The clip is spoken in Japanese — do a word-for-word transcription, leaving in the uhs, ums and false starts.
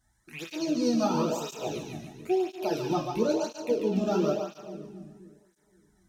ゲーマーハウス。今回はブラックとムラが